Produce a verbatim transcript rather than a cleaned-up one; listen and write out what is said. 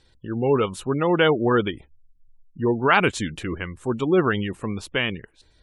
Your motives were no doubt worthy. Your gratitude to him for delivering you from the Spaniards